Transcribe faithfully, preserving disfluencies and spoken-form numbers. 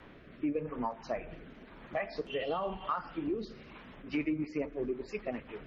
even from outside, right? So they allow us to use J D B C and O D B C connectivity.